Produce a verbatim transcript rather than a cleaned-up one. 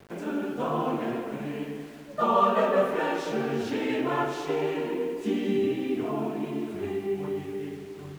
Dans les prés, dans l'herbe fraîche, j'ai marché, tillon livré.